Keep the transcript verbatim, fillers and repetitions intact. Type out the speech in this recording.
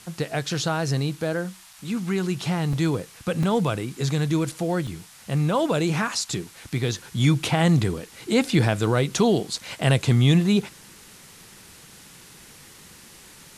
to exercise and eat better? You really can do it, but nobody is going to do it for you. And nobody has to, because you can do it if you have the right tools and a community